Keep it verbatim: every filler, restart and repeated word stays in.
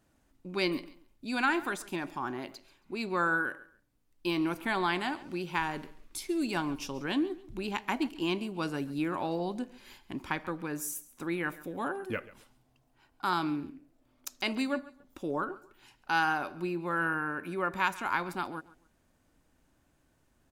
when you and I first came upon it, we were in North Carolina. We had two young children. We, ha- I think Andy was a year old and Piper was three or four. Yep. Um, and we were poor. Uh, we were, you were a pastor. I was not working.